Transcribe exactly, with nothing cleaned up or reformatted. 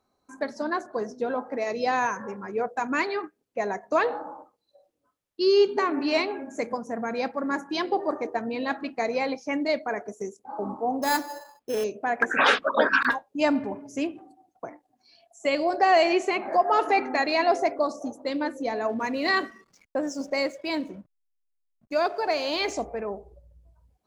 personas, pues yo lo crearía de mayor tamaño que al actual. Y también se conservaría por más tiempo porque también le aplicaría el Legendre para que se descomponga, eh, para que se descomponga por más tiempo, ¿sí? Bueno. Segunda de dice, ¿cómo afectaría a los ecosistemas y a la humanidad? Entonces ustedes piensen, yo creé eso, pero